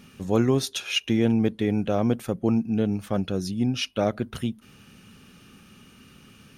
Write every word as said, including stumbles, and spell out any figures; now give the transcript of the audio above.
Wollust stehen mit den damit verbundenen Phantasien starke Triebfeder